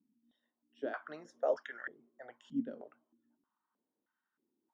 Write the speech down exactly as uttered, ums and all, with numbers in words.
Japanese falconry and aikido.